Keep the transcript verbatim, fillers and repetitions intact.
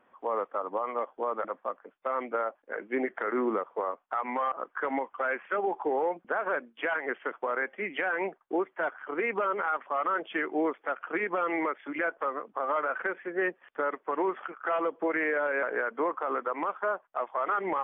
خوا د طالبان له خوا د پاکستان د ځینې کړیو له خوا. اما که مقایسه وکړو دغه جنگ استخباراتي جنگ اوس تقریبا افغانان چې اوس تقریبا مسؤلیت په غاړه اخیستی دي تر پروس کال پورې یا دوه کال د مخه افغانان